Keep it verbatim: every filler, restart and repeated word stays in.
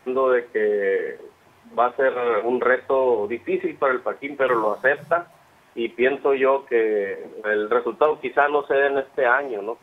de que va a ser un reto difícil para el Paquín, pero lo acepta, y pienso yo que el resultado quizá no se dé en este año, ¿no?